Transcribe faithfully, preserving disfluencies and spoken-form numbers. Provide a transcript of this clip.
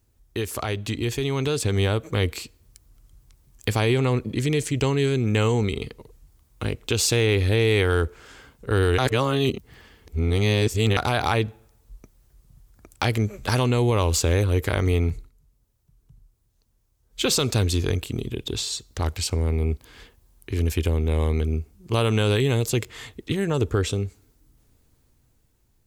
if I do, if anyone does hit me up, like, if I don't know, even if you don't even know me, like, just say hey, or or I I I can I don't know what I'll say. Like, I mean, just sometimes you think you need to just talk to someone, and even if you don't know them, and let them know that, you know, it's like you're another person.